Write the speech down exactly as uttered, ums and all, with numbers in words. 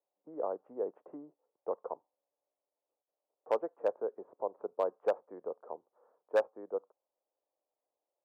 E I G H T dot com. Project Chatter is sponsored by Just Do dot com. Just Do dot com